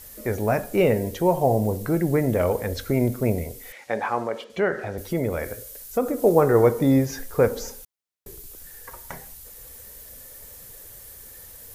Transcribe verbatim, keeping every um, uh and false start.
is let in to a home with good window and screen cleaning, and how much dirt has accumulated. Some people wonder what these clips